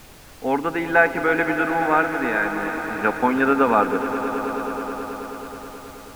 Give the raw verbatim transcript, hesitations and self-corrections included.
Orada da illaki böyle bir durum vardır yani. Japonya'da da vardır.